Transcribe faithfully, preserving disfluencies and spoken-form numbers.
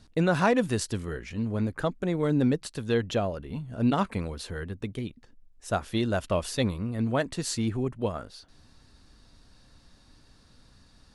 In the height of this diversion, when the company were in the midst of their jollity, a knocking was heard at the gate. Safie left off singing and went to see who it was.